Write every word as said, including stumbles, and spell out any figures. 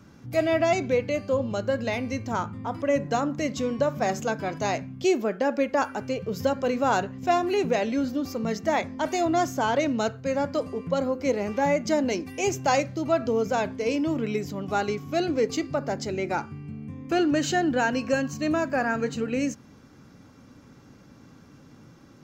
ਕੈਨੇਡਾਈ ਬੇਟੇ ਤੋਂ ਮਦਦ ਲੈਣ ਦੀ ਥਾਂ ਆਪਣੇ ਦਮ ਤੇ ਜਿਉਣ ਦਾ ਫੈਸਲਾ ਕਰਦਾ ਹੈ ਕਿ ਵੱਡਾ ਬੇਟਾ ਅਤੇ ਉਸਦਾ ਪਰਿਵਾਰ ਫੈਮਿਲੀ ਵੈਲਿਊਜ਼ ਨੂੰ ਸਮਝਦਾ ਹੈ ਅਤੇ ਉਹਨਾਂ ਸਾਰੇ ਮਤਭੇਦਾਂ ਤੋਂ ਉੱਪਰ ਹੋ ਕੇ ਰਹਿੰਦਾ ਹੈ ਜਾਂ ਨਹੀਂ। ਇਹ ਸਤਾਈ ਅਕਤੂਬਰ ਦੋ ਹਜ਼ਾਰ ਤੇਈ ਨੂੰ ਰਿਲੀਜ਼ ਹੋਣ ਵਾਲੀ ਫਿਲਮ ਵਿੱਚ ਹੀ ਪਤਾ ਚੱਲੇਗਾ। ਫਿਲਮ ਮਿਸ਼ਨ ਰਾਨੀਗੰਜ ਸਿਨੇਮਾਘਰਾਂ ਵਿੱਚ ਰਿਲੀਜ਼